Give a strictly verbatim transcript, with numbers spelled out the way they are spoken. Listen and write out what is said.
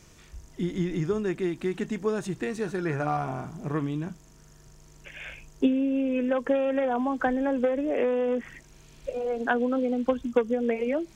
¿Y, y, y dónde, qué, qué, qué tipo de asistencia se les da, Romina? Y lo que le damos acá en el albergue es, eh, algunos vienen por su propio medio,